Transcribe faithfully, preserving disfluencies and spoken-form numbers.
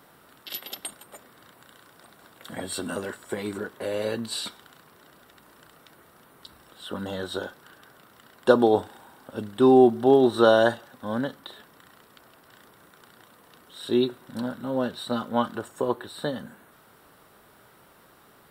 There's another favorite ads. This one has a double, a dual bullseye on it. See, I don't know why it's not wanting to focus in.